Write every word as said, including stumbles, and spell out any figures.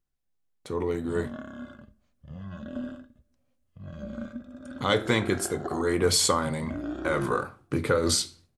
Totally agree. I think it's the greatest signing ever because